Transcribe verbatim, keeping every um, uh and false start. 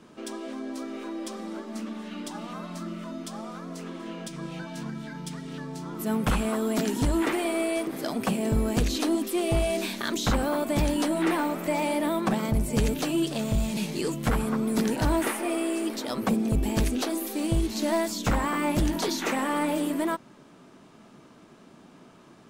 Don't care where you've been, don't care what you did. I'm sure that you know that I'm riding till the end. You've been New York City, jump in your passenger seat. Just drive, just drive and I'll